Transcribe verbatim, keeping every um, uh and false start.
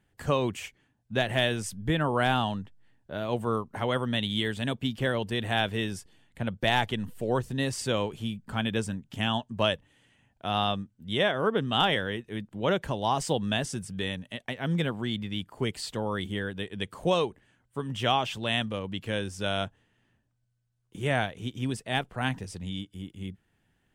coach that has been around uh, over however many years. I know Pete Carroll did have his kind of back and forthness, so he kind of doesn't count. But, um, yeah, Urban Meyer, it, it, what a colossal mess it's been. I, I'm going to read the quick story here, the, the quote from Josh Lambo, because, uh, yeah, he, he was at practice, and he, he, he